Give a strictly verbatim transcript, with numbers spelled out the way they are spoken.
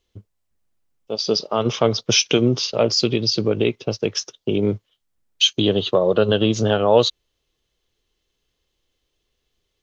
dass das anfangs bestimmt, als du dir das überlegt hast, extrem schwierig war oder eine Riesenherausforderung.